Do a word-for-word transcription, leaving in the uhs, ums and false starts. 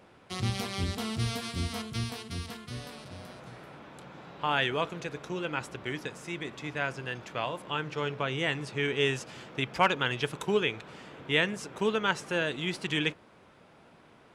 Hi, welcome to the Cooler Master booth at C eBIT two thousand twelve. I'm joined by Jens, who is the product manager for cooling. Jens, Cooler Master used to do liquid